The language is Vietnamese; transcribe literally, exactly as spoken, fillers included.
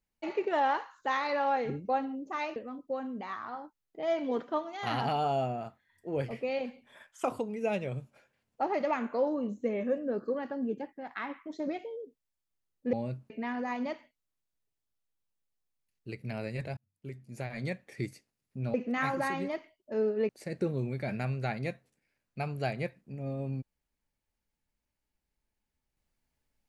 Cái là sai rồi, Ừ. quần xanh được bằng quần đảo. Thế một không nhá. À, ui, Ok, sao không nghĩ ra nhở? có thể cho bạn câu dễ hơn nữa, câu này tôi nghĩ chắc ai cũng sẽ biết. Ồ, Lịch nào dài nhất? lịch nào dài nhất á? Lịch dài nhất thì nó Lịch ai nào cũng sẽ dài biết, nhất? Ừ, lịch. sẽ tương ứng với cả năm dài nhất. Năm dài nhất,